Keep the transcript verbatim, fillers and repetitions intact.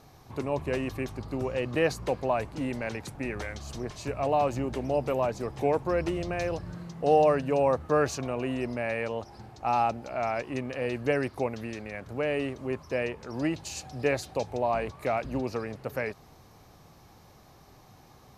The Nokia E fifty-two, a desktop-like email experience, which allows you to mobilize your corporate email or your personal email um, uh, in a very convenient way with a rich desktop-like uh, user interface.